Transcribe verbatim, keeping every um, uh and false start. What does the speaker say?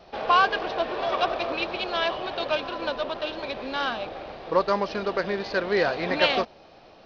Πάντα προσπαθούμε σε κάθε παιχνίδι να έχουμε το καλύτερο δυνατό αποτέλεσμα για την ΑΕΚ. Πρώτα όμως είναι το παιχνίδι στη Σερβία. Είναι ναι. Και αυτό...